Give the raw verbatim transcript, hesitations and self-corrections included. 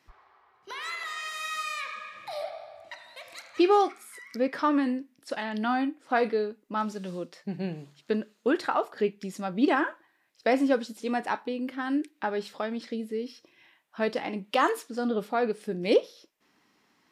Peoples, willkommen zu einer neuen Folge Moms in the Hood. Ich bin ultra aufgeregt diesmal wieder. Ich weiß nicht, ob ich jetzt jemals abwägen kann, aber ich freue mich riesig. Heute eine ganz besondere Folge für mich.